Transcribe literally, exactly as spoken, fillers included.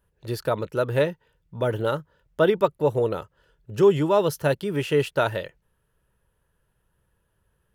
जिसका मतलब है, बढ़ना, परिपक्व होना, जो युवावस्था की विशेषता है।